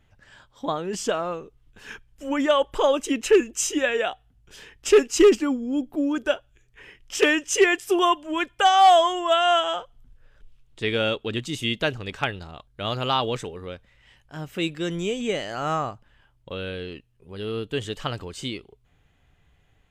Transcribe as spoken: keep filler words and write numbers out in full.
皇上，不要抛弃臣妾呀！臣妾是无辜的，臣妾做不到啊！这个我就继续蛋疼的看着他，然后他拉我手说：“啊，飞哥你也演啊！”我我就顿时叹了口气。